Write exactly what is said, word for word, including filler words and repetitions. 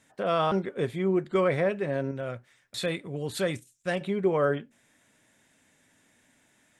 Uh, if you would go ahead and uh, say, we'll say thank you to our